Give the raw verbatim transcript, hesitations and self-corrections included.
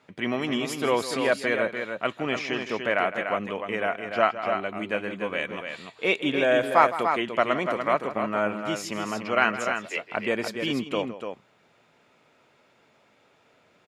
primo ministro sia per alcune scelte operate quando era già alla guida del governo. E il fatto che il Parlamento, tra l'altro con una larghissima maggioranza, abbia respinto